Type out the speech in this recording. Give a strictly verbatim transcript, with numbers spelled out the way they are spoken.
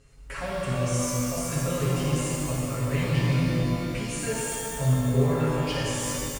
Countless possibilities of arranging pieces on a board of chess.